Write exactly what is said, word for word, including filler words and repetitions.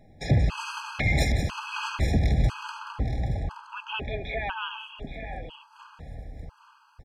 We're keeping Charlie.